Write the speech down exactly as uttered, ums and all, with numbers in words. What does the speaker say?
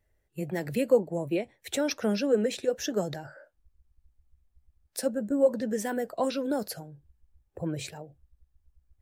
Jednak w jego głowie wciąż krążyły myśli o przygodach. Co by było, gdyby zamek ożył nocą? Pomyślał.